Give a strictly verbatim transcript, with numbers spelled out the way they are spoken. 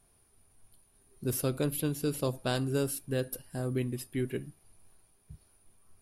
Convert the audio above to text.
The circumstances of Banzer's death have been disputed.